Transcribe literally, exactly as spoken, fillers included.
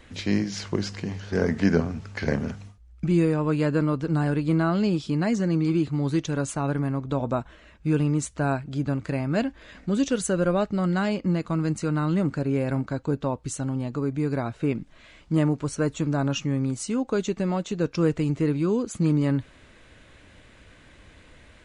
Cheese whisky, yeah, Gideon Kremer. Bio je ovo jedan od najoriginalnijih i najzanimljivijih muzičara savremenog doba, violinista Gideon Kremer, muzičar sa verovatno najnekonvencionalnijom karijerom, kako je to opisano u njegovoj biografiji. Njemu posvećujem današnju emisiju, u kojoj ćete moći da čujete intervju snimljen